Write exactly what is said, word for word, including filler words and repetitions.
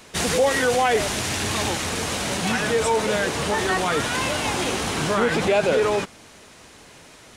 Support your wife. You get over there and support your wife. Do it together.